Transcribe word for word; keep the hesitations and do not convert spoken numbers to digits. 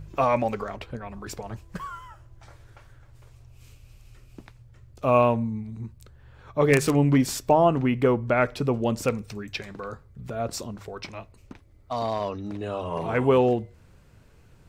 Uh, I'm on the ground. Hang on, I'm respawning. um, okay, so when we spawn, we go back to the one seven three chamber. That's unfortunate. Oh, no. I will